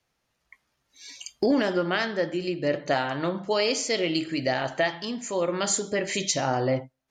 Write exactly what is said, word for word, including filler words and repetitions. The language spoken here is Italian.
Una domanda di libertà non può essere liquidata in forma superficiale.